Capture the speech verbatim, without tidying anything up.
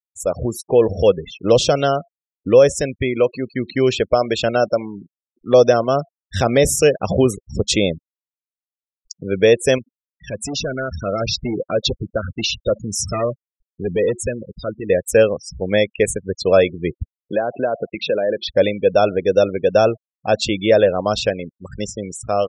עשרה אחוז כל חודש, לא שנה, לא אס אנד פי, לא קיו קיו קיו, שפעם בשנה אתה לא יודע מה, חמישה עשר אחוז חודשיים. ובעצם חצי שנה חרשתי עד שפיתחתי שיטת מסחר, ובעצם התחלתי לייצר סכומי כסף בצורה עקבית. לאט לאט התיק של האלף שקלים גדל וגדל וגדל, עד שהגיע לרמה שאני מכניס ממסחר